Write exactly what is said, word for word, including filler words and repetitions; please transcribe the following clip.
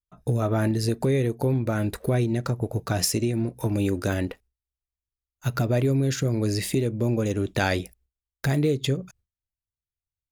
owabandize kwereka omu bantu ku aine akakooko ka siriimu omu Uganda akaba ari omweshongozi Philip Bongole Rutaaya kandi ekyo